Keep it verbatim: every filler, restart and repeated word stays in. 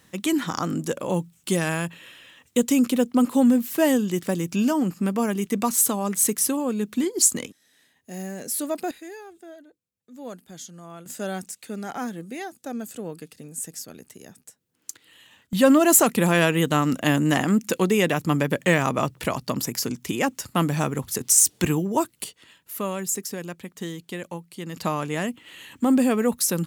egen hand och eh, jag tänker att man kommer väldigt, väldigt långt med bara lite basal sexualupplysning. Eh, så vad behöver vårdpersonal för att kunna arbeta med frågor kring sexualitet? Ja, några saker har jag redan eh, nämnt och det är det att man behöver öva att prata om sexualitet. Man behöver också ett språk för sexuella praktiker och genitalier. Man behöver också en